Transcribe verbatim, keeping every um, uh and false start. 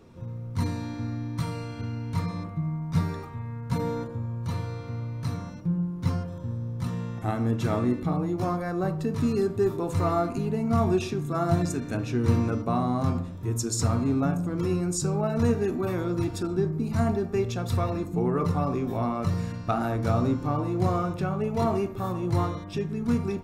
I'm a jolly pollywog, I like to be a big bullfrog, eating all the shoe flies that venture in the bog. It's a soggy life for me, and so I live it warily, to live behind a bait shop's folly for a pollywog. By golly pollywog, jolly wally pollywog, jiggly wiggly